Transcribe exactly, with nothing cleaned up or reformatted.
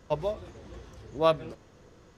baba wa